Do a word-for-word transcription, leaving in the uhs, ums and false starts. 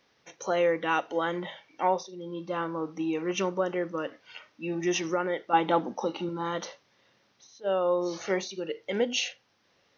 player.blend. Also going to need to download the original Blender, but you just run it by double clicking that. So first you go to image,